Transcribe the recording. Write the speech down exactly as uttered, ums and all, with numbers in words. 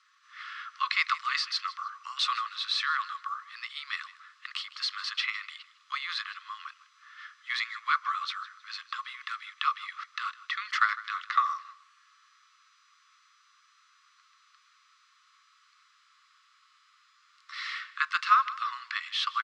Locate the license number, also known as a serial number, in the email, and keep this message handy. We'll use it in a moment. Using your web browser, visit w w w dot toontrack dot com. At the top of the homepage, select